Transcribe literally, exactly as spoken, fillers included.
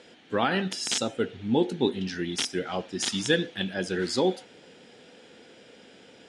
Bryant suffered multiple injuries throughout the season and as a result,